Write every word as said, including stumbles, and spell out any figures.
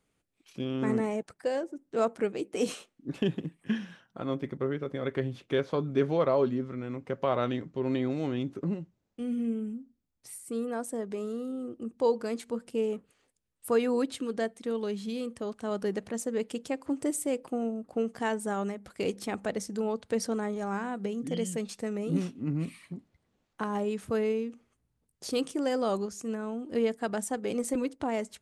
Mas na Sim. época eu aproveitei. Ah, não, tem que aproveitar. Tem hora que a gente quer só devorar o livro, né? Não quer parar nem- por nenhum momento. Uhum. Sim, nossa, é bem empolgante porque foi o último da trilogia, então eu tava doida pra saber o que que ia acontecer com, com o casal, né? Porque tinha aparecido um outro personagem lá, bem interessante Ixi. também. Uhum, uhum. Aí foi. Tinha que ler logo, senão eu ia acabar sabendo e ser muito paia.